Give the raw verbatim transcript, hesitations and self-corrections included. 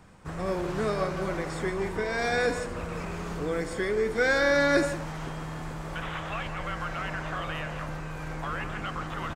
Oh no, I'm going extremely fast. I'm going extremely fast. This is Flight November niner Charlie Echo. Our engine number two is